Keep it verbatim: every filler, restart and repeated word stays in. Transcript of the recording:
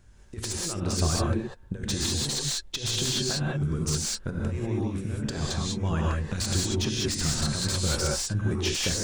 If still undecided, notice gestures and movements, and they will leave no doubt in your mind as to which of these tasks comes first and which second.